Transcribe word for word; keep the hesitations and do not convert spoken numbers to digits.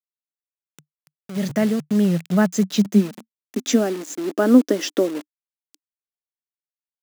Вертолет Мир двадцать четыре. Ты че, Алиса, ебанутая, что ли?